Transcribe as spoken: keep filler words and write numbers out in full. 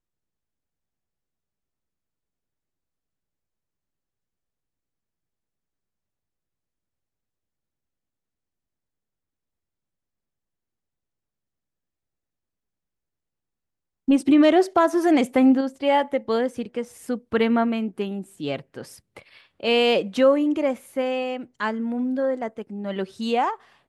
Mis primeros pasos en esta industria te puedo decir que es supremamente inciertos. Eh, yo ingresé al mundo de la tecnología